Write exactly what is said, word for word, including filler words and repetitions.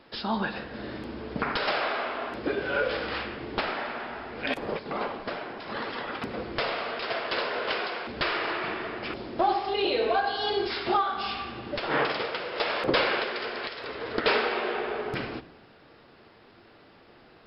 Solid. Rosli, one inch punch.